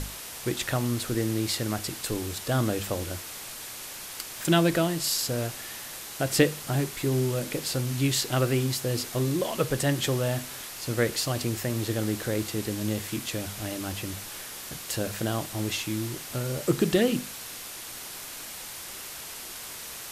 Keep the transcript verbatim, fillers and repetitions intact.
which comes within the Cinematic Tools download folder. For now though guys, uh, that's it. I hope you'll uh, get some use out of these. There's a lot of potential there. Some very exciting things are going to be created in the near future, I imagine. But uh, for now, I wish you uh, a good day.